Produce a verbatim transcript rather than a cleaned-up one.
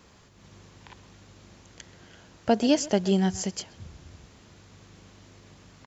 подъезд одиннадцать